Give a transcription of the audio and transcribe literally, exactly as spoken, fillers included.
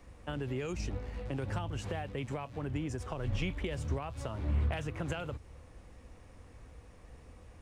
down to the ocean. And to accomplish that, they drop one of these. It's called a G P S drop zone. As it comes out of the